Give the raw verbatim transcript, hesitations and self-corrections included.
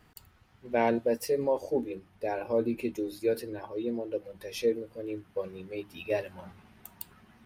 و البته ما خوبیم در حالی که جزئیات نهاییمان را منتشر میکنیم با نیمهی دیگرمان.